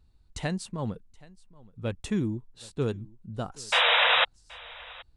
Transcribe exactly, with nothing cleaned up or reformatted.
tense moment. The two stood thus.